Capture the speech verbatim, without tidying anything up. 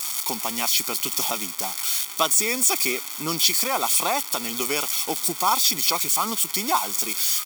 accompagnarci per tutta la vita. Pazienza che non ci crea la fretta nel dover occuparci di ciò che fanno tutti gli altri,